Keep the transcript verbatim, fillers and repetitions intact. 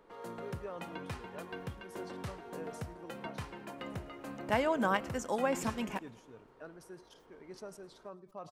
Day or night, there's always something happening.